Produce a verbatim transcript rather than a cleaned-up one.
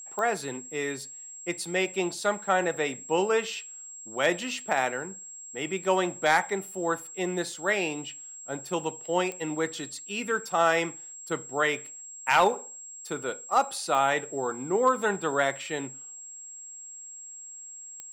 present is it's making some kind of a bullish, wedgish pattern, maybe going back and forth in this range until the point in which it's either time to break out to the upside or northern direction,